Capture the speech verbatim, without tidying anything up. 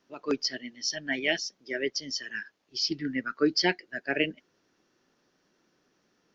bakoitzaren esanahiaz jabetzen zara, isilune bakoitzak dakarren esanahia.